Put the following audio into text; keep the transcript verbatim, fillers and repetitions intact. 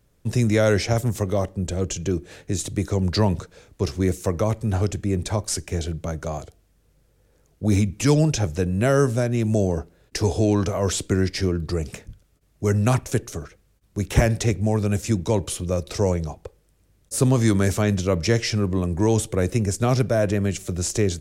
One thing the Irish haven't forgotten how to do is to become drunk, but we have forgotten how to be intoxicated by God. We don't have the nerve anymore to hold our spiritual drink. We're not fit for it. We can't take more than a few gulps without throwing up. Some of you may find it objectionable and gross, but I think it's not a bad image for the state